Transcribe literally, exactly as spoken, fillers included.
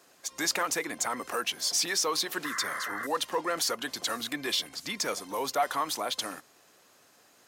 Discount taken in time of purchase. See associate for details. Rewards program subject to terms and conditions. Details at lowes dot com slash term.